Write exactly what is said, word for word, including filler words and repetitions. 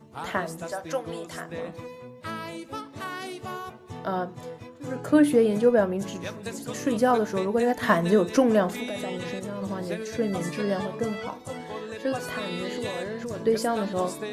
弹比较重力弹的。呃，就是科学研究表明，指出睡觉的时候，如果这个毯子有重量覆盖在你身上的话，你的睡眠质量会更好。这个毯子是我认识我对象的时候